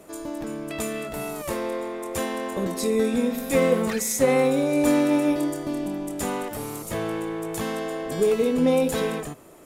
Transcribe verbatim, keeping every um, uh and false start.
Or do you feel the same? Will it make it